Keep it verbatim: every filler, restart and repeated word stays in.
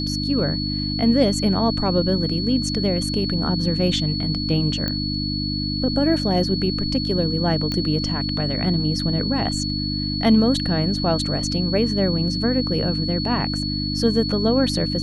obscure, and this, in all probability, leads to their escaping observation and danger. But butterflies would be particularly liable to be attacked by their enemies when at rest, and most kinds, whilst resting, raise their wings vertically over their backs, so that the lower surface